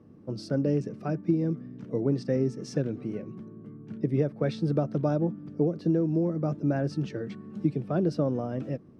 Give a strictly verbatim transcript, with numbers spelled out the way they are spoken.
on Sundays at five p.m. or Wednesdays at seven p.m. If you have questions about the Bible or want to know more about the Madison Church, you can find us online at